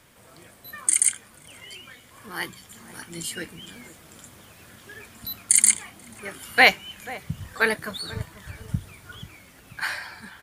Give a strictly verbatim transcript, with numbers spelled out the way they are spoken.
ładnie świetnie. יפה, כל הכבוד.